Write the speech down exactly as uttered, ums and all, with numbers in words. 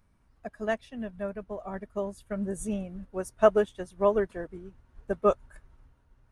A collection of notable articles from the zine was published as Roller Derby: The Book.